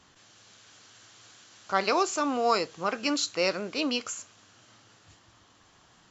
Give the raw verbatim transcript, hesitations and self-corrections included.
колеса моет моргенштерн ремикс